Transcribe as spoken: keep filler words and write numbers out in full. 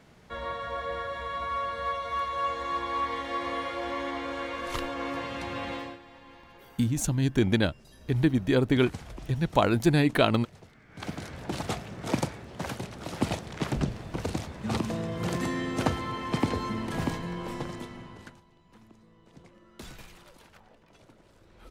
ഈ സമയത്ത് എന്തിനാ എന്റെ വിദ്യാർത്ഥികൾ എന്നെ പഴഞ്ചനായി കാണുന്നു?